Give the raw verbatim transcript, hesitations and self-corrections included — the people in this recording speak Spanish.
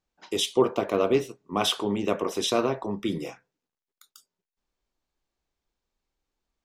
Exporta cada vez más comida procesada con piña.